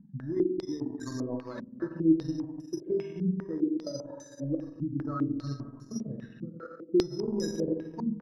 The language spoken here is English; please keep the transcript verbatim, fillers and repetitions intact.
come along way.